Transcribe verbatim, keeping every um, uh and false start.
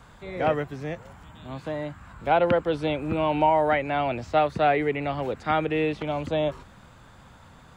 Yeah. Gotta represent. You know what I'm saying? Gotta represent. We on Mall right now on the south side. You already know how what time it is. You know what I'm saying?